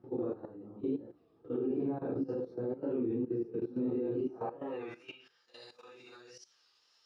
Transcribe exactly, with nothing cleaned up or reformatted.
को बता दें, ठीक है। तो देखिए आप सब्सक्राइब कर विभिन्न डिस्क्रिप्शन में जो कि सारे